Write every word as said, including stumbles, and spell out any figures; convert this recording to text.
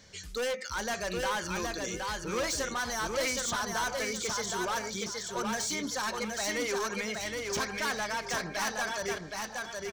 तो एक अलग अंदाज में अंदाज रोहित शर्मा ने आते ही शानदार तरीके से शुरुआत की और नसीम शाह के पहले ओवर में छक्का लगाकर बेहतर बेहतर तरीके